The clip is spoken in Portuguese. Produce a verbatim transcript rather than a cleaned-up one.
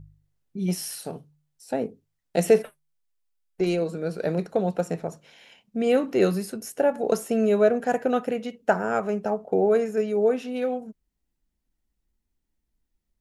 Isso. Isso aí. Aí você, Deus, meus, é muito comum os pacientes falarem assim, meu Deus, isso destravou. Assim, eu era um cara que eu não acreditava em tal coisa e hoje eu